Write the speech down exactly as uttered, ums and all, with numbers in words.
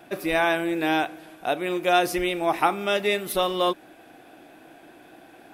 أبي القاسم محمد صلى الله